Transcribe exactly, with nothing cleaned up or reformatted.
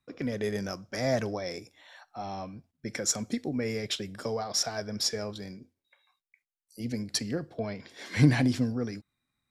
looking at it in a bad way, um, because some people may actually go outside themselves and even to your point, may not even really